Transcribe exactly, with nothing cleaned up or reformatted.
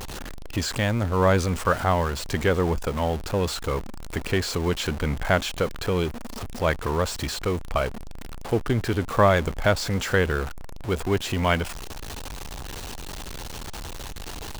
He scanned the horizon for hours, together with an old telescope, the case of which had been patched up till it looked like a rusty stovepipe, hoping to descry the passing trader with which he might have